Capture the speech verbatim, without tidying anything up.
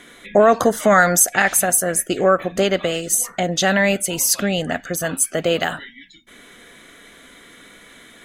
Oracle Forms accesses the Oracle database and generates a screen that presents the data.